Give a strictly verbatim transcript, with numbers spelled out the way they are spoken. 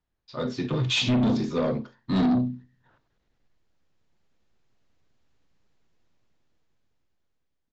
als die Deutschen, muss ich sagen. Mhm.